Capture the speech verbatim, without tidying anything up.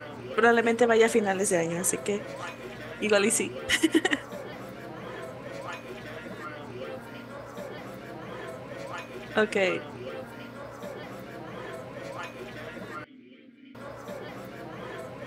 Probablemente vaya a finales de año, así que igual y sí. Ok.